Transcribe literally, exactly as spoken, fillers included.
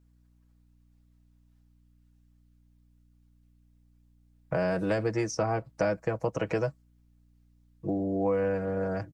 فاللعبة دي الصراحة كنت قاعد فيها فترة كده، و